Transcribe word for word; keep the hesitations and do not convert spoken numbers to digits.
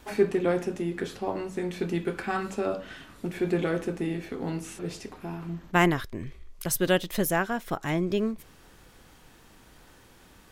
Für die Leute, die gestorben sind, für die Bekannte und für die Leute, die für uns wichtig waren. Weihnachten. Das bedeutet für Sarah vor allen Dingen